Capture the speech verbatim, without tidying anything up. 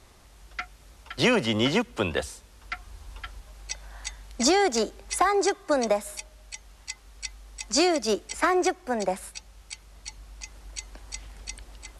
じゅうじにじゅっぷんです。じゅうじさんじゅっぷんです。じゅうじさんじゅっぷんです。